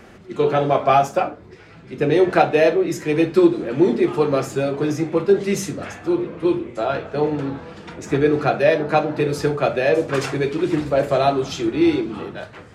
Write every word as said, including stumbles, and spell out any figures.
e colocar numa pasta, e também um caderno e escrever tudo. É muita informação, coisas importantíssimas, tudo, tudo, tá? Então, escrever no caderno, cada um ter o seu caderno para escrever tudo que a gente vai falar no shiurim, né?